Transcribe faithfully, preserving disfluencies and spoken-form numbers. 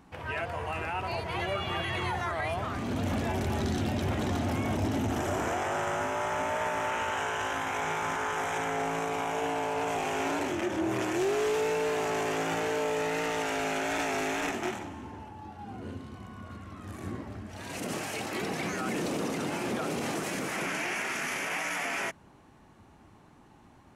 You have to let out on the board when you do overhaul.